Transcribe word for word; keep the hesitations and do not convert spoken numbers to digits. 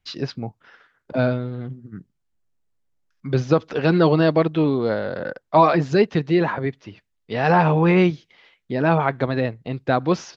مش اسمه. آه بالظبط، غنى اغنيه برضو اه آه، ازاي ترضي يا حبيبتي. يا لهوي، يا لهوي على الجمدان. انت بص